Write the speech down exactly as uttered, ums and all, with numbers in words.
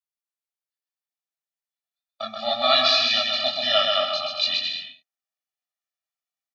Anfonais i atodiad at ti.